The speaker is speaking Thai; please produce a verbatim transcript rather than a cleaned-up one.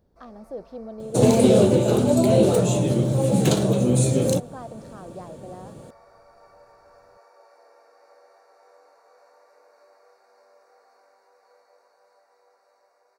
อ่านหนังสือพิมพ์วันนี้เลยกลายเป็นข่าวใหญ่ไปแล้ว